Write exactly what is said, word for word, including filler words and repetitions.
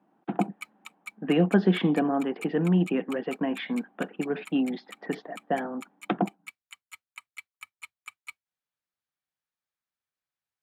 The opposition demanded his immediate resignation, but he refused to step down.